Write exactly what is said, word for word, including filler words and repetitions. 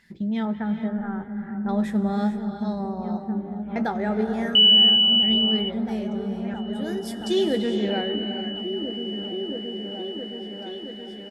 频尿上升啊，然后什么呃海岛要被淹了，但是因为人类怎么怎么样，我觉得这个就是有点儿